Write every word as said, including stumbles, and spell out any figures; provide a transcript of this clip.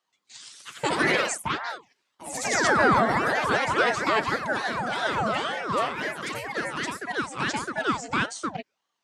Curiosidade.